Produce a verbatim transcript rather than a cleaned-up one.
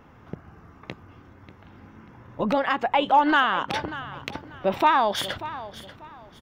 We're going after eight on nine. But fast.